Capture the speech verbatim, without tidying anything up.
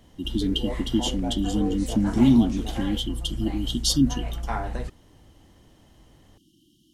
His interpretations is ranging from brilliantly creative to outright eccentric.